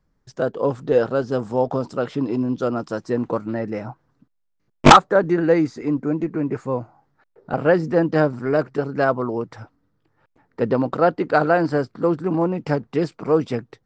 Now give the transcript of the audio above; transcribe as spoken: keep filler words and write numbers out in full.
start of the reservoir construction in Ntswana-Tsatsi and Cornelia. After delays in twenty twenty-four, residents have lacked reliable water. The Democratic Alliance has closely monitored this project